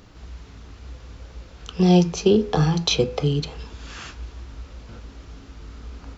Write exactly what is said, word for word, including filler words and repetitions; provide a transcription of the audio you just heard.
найти а четыре